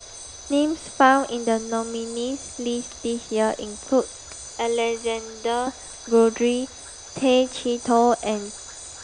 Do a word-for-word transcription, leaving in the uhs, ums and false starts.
Names found in the nominees' list this year include Alexander Guthrie, Tay Chee Toh and